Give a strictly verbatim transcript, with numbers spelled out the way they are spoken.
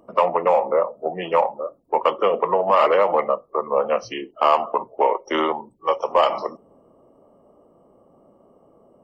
ต้องบ่ยอมแล้วบ่มียอมแล้วพวกกันเทิงเพิ่นลงมาแล้วมื้อนั้นเพิ่นว่ายังสิถามคนขวาตืมรัฐบาลเพิ่น